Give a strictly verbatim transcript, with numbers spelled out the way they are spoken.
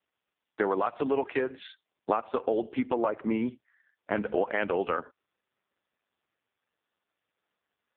There were lots of little kids, lots of old people like me and, and older.